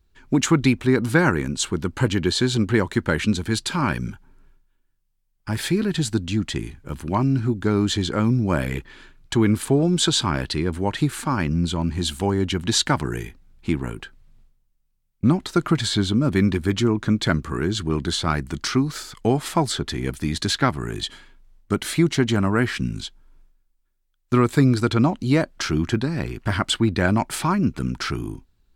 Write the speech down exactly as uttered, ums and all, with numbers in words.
which were deeply at variance with the prejudices and preoccupations of his time. I feel it is the duty of one who goes his own way to inform society of what he finds on his voyage of discovery, he wrote. Not the criticism of individual contemporaries will decide the truth or falsity of these discoveries, but future generations. There are things that are not yet true today. Perhaps we dare not find them true.